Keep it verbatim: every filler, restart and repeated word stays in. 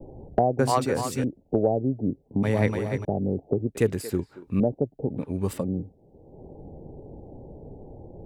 ꯑꯥꯒꯁ꯭ꯠ ꯑꯁꯤ ꯄꯨꯋꯥꯔꯤꯒꯤ ꯃꯌꯥꯏ ꯑꯣꯏꯕ ꯇꯥꯃꯤꯜ ꯁꯥꯍꯤꯇ꯭ꯌꯗꯁꯨ ꯃꯁꯛ ꯊꯣꯛꯅ ꯎꯕ ꯐꯪꯏ꯫